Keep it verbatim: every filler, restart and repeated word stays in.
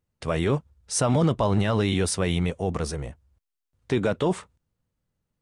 Твое само наполняло ее своими образами. Ты готов?